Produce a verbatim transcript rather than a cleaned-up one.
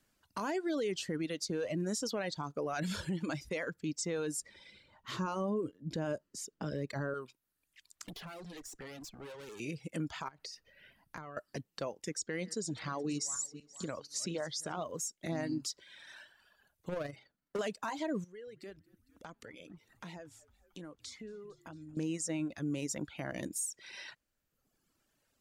I really attribute it to, and this is what I talk a lot about in my therapy too, is how does uh, like our childhood experience really impact our adult experiences and how we, you know, see ourselves. And boy, like I had a really good upbringing. I have, you know, two amazing, amazing parents.